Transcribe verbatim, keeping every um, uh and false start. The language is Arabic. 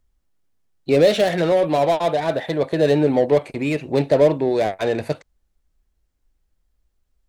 يا باشا احنا نقعد مع بعض قعده حلوه كده، لان الموضوع كبير، وانت برضو يعني لفت